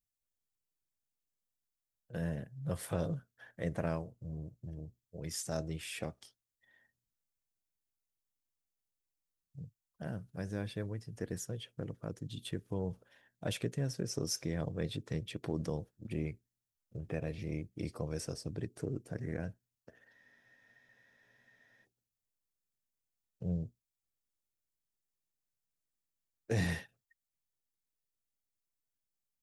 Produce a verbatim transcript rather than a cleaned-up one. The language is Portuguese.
É, não fala. Entrar um, um, um um estado em choque. Ah, mas eu achei muito interessante pelo fato de, tipo, acho que tem as pessoas que realmente têm, tipo, o dom de interagir e conversar sobre tudo, tá ligado? Hum.